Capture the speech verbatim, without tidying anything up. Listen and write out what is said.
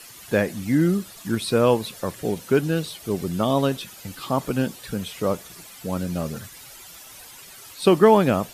that you yourselves are full of goodness, filled with knowledge, and competent to instruct one another. So growing up,